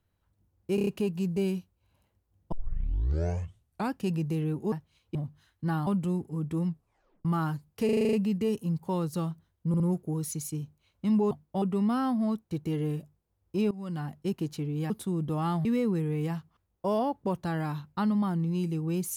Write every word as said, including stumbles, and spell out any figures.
ekegide a kegidere ụlọ na ọdụ udo ma kegide nke ọzọ n'ukwu osisi. Mgbe ọdụm ahụ tetere ịhụ na ekechiri ya otu ụdọ ahụ, iwe were ya, ọ kpọtara anụmanụ niile wee sị